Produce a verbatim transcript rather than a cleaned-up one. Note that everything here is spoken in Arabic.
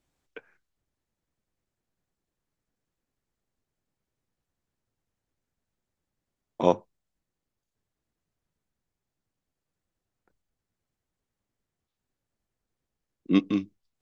اه. م-م.